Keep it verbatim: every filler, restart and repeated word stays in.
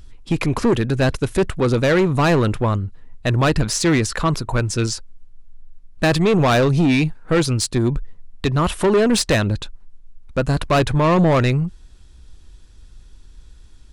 He concluded that the fit was a very violent one, and might have serious consequences. That meanwhile he, Herzenstube, did not fully understand it, but that by tomorrow morning